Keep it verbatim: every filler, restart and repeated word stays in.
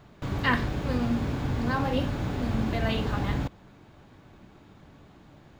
อ่ะมึงมึงเล่ามาดิมึงเป็นอะไรอีกเขาเนี่ย